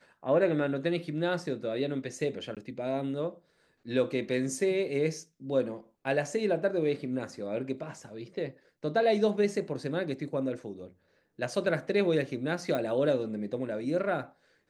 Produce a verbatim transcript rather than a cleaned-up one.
Ahora que me anoté en el gimnasio, todavía no empecé, pero ya lo estoy pagando. Lo que pensé es, bueno, a las seis de la tarde voy al gimnasio, a ver qué pasa, ¿viste? Total, hay dos veces por semana que estoy jugando al fútbol. Las otras tres voy al gimnasio a la hora donde me tomo la birra